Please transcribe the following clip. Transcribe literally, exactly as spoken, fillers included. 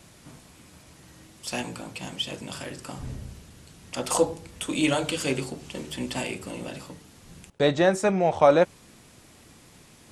سعی میکنم که همیشه از اینا خرید کنم. حتی خب تو ایران که خیلی خوب نمیتونی تهیه کنی، ولی خب به جنس مخالف